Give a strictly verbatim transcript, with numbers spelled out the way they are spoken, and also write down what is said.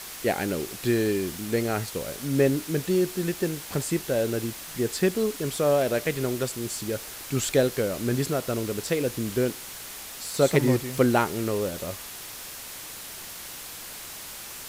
Ja, yeah, I know. Det er længere historie. Men, men det, det er lidt den princip, der er, når de bliver tippet, jamen, så er der ikke rigtig nogen, der sådan siger, du skal gøre. Men lige snart der er nogen, der betaler din løn, så, så kan de, de forlange noget af dig.